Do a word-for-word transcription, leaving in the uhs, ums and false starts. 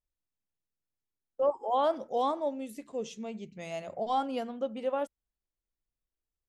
O, o an o an o müzik hoşuma gitmiyor yani. O an yanımda biri var.